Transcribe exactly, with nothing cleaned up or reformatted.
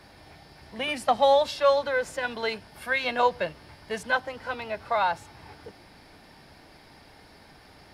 Leaves the whole shoulder assembly free and open. There's nothing coming across.